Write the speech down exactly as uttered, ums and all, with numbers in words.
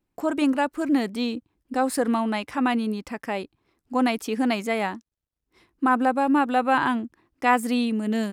खर बेंग्राफोरनो दि गावसोर मावनाय खामानिनि थाखाय गनायथि होनाय जाया, माब्लाबा माब्लाबा आं गाज्रि मोनो।